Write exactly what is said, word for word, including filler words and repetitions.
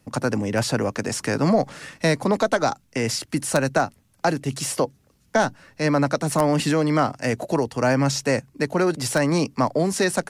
方でもいらっしゃるわけですけれども、えー、この方が、えー、執筆されたあるテキストが、えー、まあ中田さんを非常にまあ、えー、心を捉えまして、でこれを実際にまあ音声作